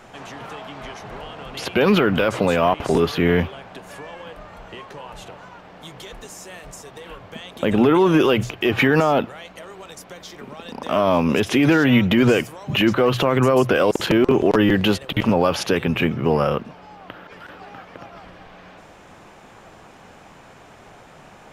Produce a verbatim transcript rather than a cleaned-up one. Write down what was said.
Spins are definitely awful this year. Like literally, like if you're not, um, it's either you do that juke I was talking about with the L two, or you're just using the left stick and juke people out.